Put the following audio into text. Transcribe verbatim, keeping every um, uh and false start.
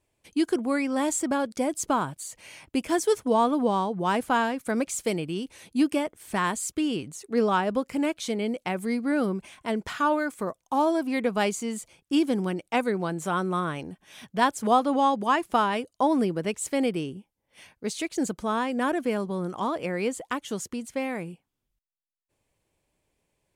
You could worry less about dead spots. Because with wall-to-wall Wi-Fi from Xfinity, you get fast speeds, reliable connection in every room, and power for all of your devices, even when everyone's online. That's wall-to-wall Wi-Fi only with Xfinity. Restrictions apply, not available in all areas. Actual speeds vary.